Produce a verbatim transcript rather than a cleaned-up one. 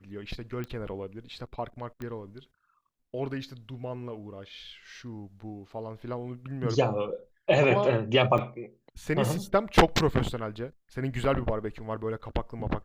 biliyor. İşte göl kenarı olabilir, işte park mark bir yer olabilir. Orada işte dumanla uğraş, şu bu falan filan onu bilmiyorum. Ya evet, Ama evet. Ya bak. senin Aha. sistem çok profesyonelce. Senin güzel bir barbekün var böyle kapaklı mapaklı